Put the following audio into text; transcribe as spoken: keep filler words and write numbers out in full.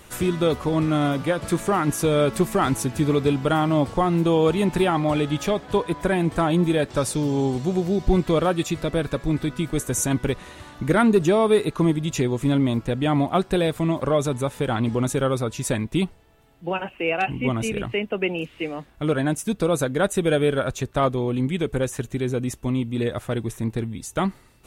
Field con Get to France, to France, il titolo del brano, quando rientriamo alle diciotto e trenta in diretta su w w w punto radio città aperta punto i t. Questo è sempre Grande Giove e, come vi dicevo, finalmente abbiamo al telefono Rosa Zafferani. Buonasera Rosa, ci senti? Buonasera, sì, Buonasera. Sì, vi sento benissimo. Allora, innanzitutto Rosa, grazie per aver accettato l'invito e per esserti resa disponibile a fare questa intervista.